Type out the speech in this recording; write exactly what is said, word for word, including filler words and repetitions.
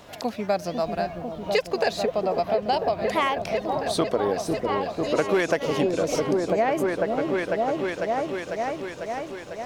Kufi bardzo dobre. Dziecku też się podoba, prawda? Powiedz. Tak. Super jest, super jest. Brakuje takich imprez. Brakuje tak, brakuje tak, brakuje tak, brakuje tak, brakuje tak, brakuje tak.